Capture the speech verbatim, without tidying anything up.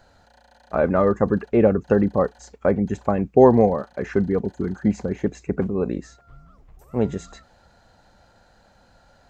I have now recovered eight out of thirty parts. If I can just find four more, I should be able to increase my ship's capabilities. Let me just...